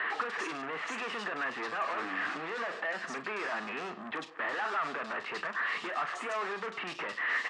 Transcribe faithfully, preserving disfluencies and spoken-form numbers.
कुछ इन्वेस्टिगेशन करना चाहिए था। और मुझे लगता है स्मृति ईरानी जो पहला काम करना चाहिए था, ये अस्थियां वगैरह तो ठीक है,